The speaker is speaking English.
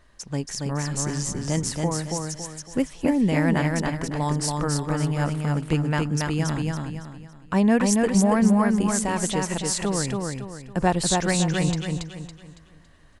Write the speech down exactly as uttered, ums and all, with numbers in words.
lakes, morasses, and dense forests, with here and there an unexpected long spur running out from the big mountains beyond. I noticed that more and more of these savages had a story about a strange